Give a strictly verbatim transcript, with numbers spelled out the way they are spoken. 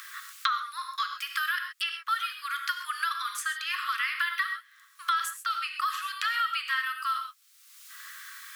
ଆମ ଅତୀତର ଏପରି ଗୁରୁତ୍ୱପୂର୍ଣ୍ଣ ଅଂଶଟିଏ ହରାଇବାଟା ବାସ୍ତବିକ ହୃଦୟ ବିଦାରକ।